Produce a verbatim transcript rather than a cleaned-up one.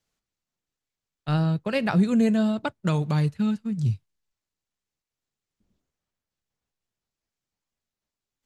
À, có lẽ đạo hữu nên ờ, bắt đầu bài thơ thôi nhỉ?